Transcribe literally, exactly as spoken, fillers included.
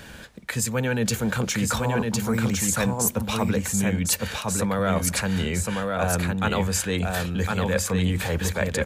Because when you're in a different country, when you're in a different really country, sense the public mood the public somewhere mood else, can you? Somewhere else, um, can you? And obviously, um, looking and at obviously, it from a U K perspective,